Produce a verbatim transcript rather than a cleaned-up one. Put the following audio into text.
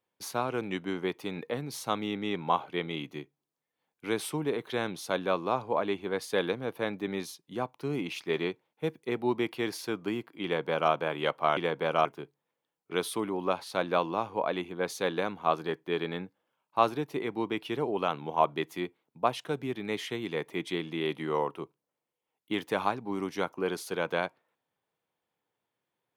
ensar-ı nübüvvetin en samimi mahremiydi. Resul-i Ekrem sallallahu aleyhi ve sellem Efendimiz yaptığı işleri hep Ebubekir Sıddık ile beraber yapar ile beraberdi. Resulullah sallallahu aleyhi ve sellem Hazretlerinin Hazreti Ebubekir'e olan muhabbeti başka bir neşe ile tecelli ediyordu. İrtihal buyuracakları sırada